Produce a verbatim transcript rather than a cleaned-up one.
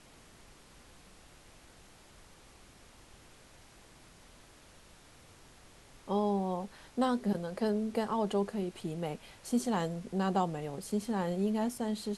哦，那可能跟跟澳洲可以媲美，新西兰那倒没有，新西兰应该算是